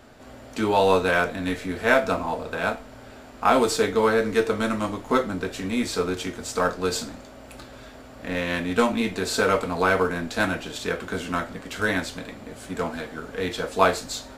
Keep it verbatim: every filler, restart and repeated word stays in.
do all of that, and if you have done all of that, I would say go ahead and get the minimum equipment that you need so that you can start listening. And you don't need to set up an elaborate antenna just yet because you're not going to be transmitting if you don't have your H F license.